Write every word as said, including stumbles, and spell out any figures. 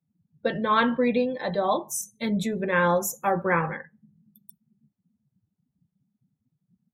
but non-breeding adults and juveniles are browner.